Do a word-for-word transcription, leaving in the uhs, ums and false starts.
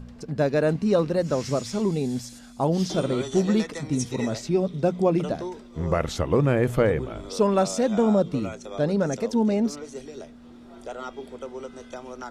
de garantir el dret dels barcelonins a un servei públic d'informació de qualitat. Barcelona F M. Són les set del matí. Tenim en aquests moments